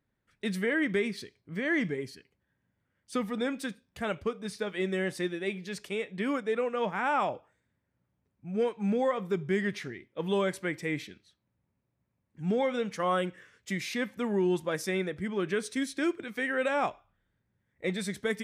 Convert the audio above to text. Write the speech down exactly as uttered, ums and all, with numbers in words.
It's very basic, very basic. So for them to kind of put this stuff in there and say that they just can't do it, they don't know how. More, more of the bigotry of low expectations. More of them trying to shift the rules by saying that people are just too stupid to figure it out. And just expecting